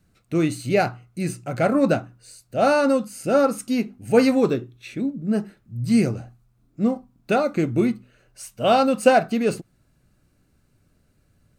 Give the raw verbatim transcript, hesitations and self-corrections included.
То есть я из огорода стану царский воевода. Чудно дело. Ну, так и быть. Стану, царь, тебе служить.